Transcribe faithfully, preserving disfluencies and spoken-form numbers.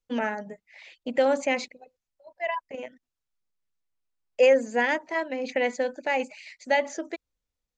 Amada. Então, assim, acho que vale super a pena. Exatamente, parece outro país. Cidade super